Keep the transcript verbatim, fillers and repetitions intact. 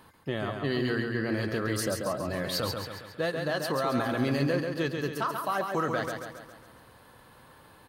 you know, you're, you're, you're going to hit the reset button there. So that, that's where I'm at. I mean, and the, the, the top five quarterbacks